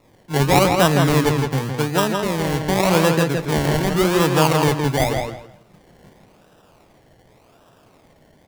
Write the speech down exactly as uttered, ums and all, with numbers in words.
There's a lot of stuff in many different things. But one thing is, I want to look at this, and I'm going to do a little demo with you guys.